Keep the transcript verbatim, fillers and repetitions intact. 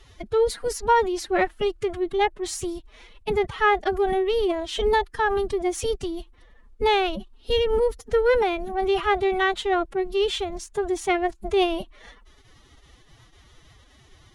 that those whose bodies were afflicted with leprosy and that had a gonorrhea should not come into the city. Nay, he removed the women when they had their natural purgations till the seventh day,